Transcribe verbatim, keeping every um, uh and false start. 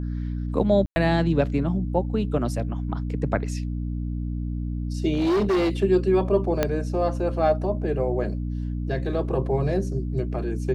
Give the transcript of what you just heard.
como para divertirnos un poco y conocernos más. ¿Qué te parece? Sí, de hecho yo te iba a proponer eso hace rato, pero bueno, ya que lo propones, me parece